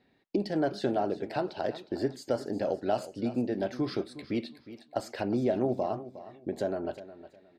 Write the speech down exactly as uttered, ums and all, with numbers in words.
Internationale Bekanntheit besitzt das in der Oblast liegende Naturschutzgebiet Askanija Nowa mit seiner